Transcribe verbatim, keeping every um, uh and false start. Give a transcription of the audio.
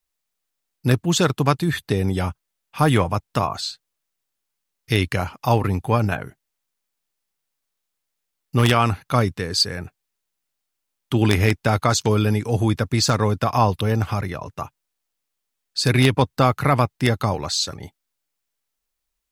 Ne pusertuvat yhteen ja hajoavat taas. Eikä aurinkoa näy. Nojaan kaiteeseen. Tuuli heittää kasvoilleni ohuita pisaroita aaltojen harjalta. Se riepottaa kravattia kaulassani.